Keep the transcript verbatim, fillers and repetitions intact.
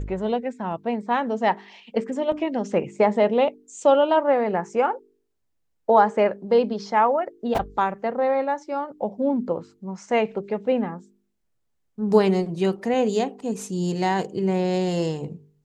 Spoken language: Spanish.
Es que eso es lo que estaba pensando, o sea, es que eso es lo que no sé, si hacerle solo la revelación o hacer baby shower y aparte revelación o juntos, no sé, ¿tú qué opinas? Bueno, yo creería que sí la, le,